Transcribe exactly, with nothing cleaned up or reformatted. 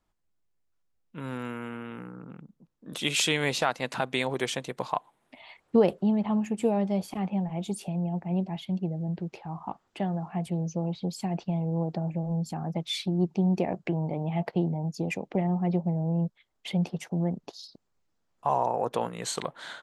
嗯，就是因为夏天探冰会对身体不好。对，因为他们说就要在夏天来之前，你要赶紧把身体的温度调好。这样的话，就是说是夏天，如果到时候你想要再吃一丁点儿冰的，你还可以能接受，不然的话就很容易身体出问题。哦，我懂你意思了。